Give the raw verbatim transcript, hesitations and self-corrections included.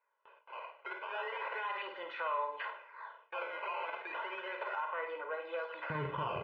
Driving control. Procedure for operating a radio control car.